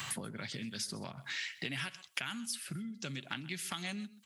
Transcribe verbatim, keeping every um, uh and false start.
erfolgreicher Investor war. Denn er hat ganz früh damit angefangen,